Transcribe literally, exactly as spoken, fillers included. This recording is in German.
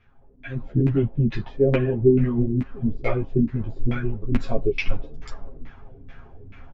Ein Flügel bietet Ferienwohnungen, im Saal finden bisweilen Konzerte statt.